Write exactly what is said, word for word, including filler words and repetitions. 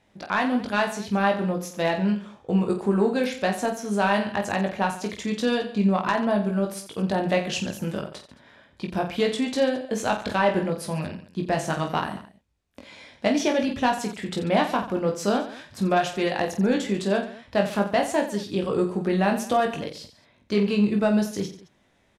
einunddreißig Mal benutzt werden, um ökologisch besser zu sein als eine Plastiktüte, die nur einmal benutzt und dann weggeschmissen wird. Die Papiertüte ist ab drei Benutzungen die bessere Wahl. Wenn ich aber die Plastiktüte mehrfach benutze, zum Beispiel als Mülltüte, dann verbessert sich ihre Ökobilanz deutlich. Demgegenüber müsste ich